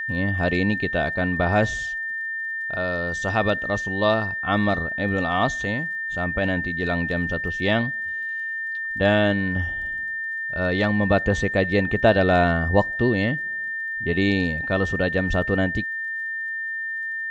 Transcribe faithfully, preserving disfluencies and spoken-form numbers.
Ya, hari ini kita akan bahas uh, sahabat Rasulullah Amr ibn al-As ya, sampai nanti jelang jam satu siang. Dan uh, yang membatasi kajian kita adalah waktu ya. Jadi kalau sudah jam satu nanti